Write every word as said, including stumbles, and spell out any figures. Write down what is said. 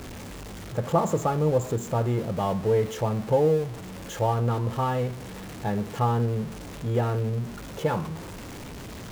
The class assignment was to study about Boey Chuan Po, Chua Nam Hai, and Tan Yan Kiam.